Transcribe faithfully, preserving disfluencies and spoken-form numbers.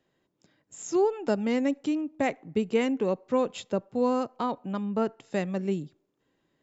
Soon the menacing pack began to approach the poor outnumbered family.